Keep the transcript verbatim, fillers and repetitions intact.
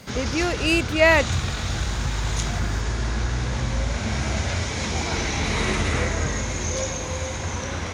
Did you eat yet?